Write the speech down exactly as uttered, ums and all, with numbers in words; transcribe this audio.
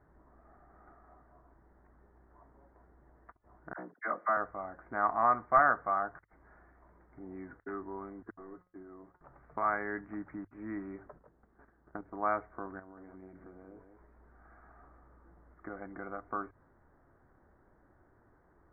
And got Firefox. Now on Firefox, you can use Google and go to FireGPG. That's the last program we're going to need for this. Let's go ahead and go to that first